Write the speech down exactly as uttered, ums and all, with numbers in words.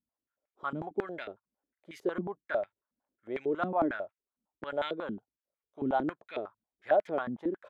हनुमकोंडा, किसरगुट्टा, वेमुलावाडा, पनागल, कोलानुपका ह्या थळांचेर